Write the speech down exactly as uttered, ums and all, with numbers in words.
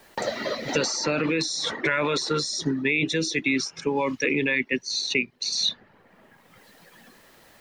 The service traverses major cities throughout the United States.